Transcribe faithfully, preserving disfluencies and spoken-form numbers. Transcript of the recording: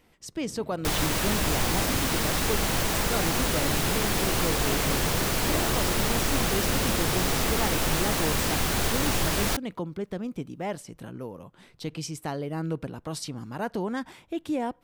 Spesso quando ci incontriamo potete ascoltare storie di guerra mentre correte. Una cosa che mi ha sempre stupito è considerare che nella corsa conoscono persone completamente diverse tra loro. C'è chi si sta allenando per la prossima maratona e chi è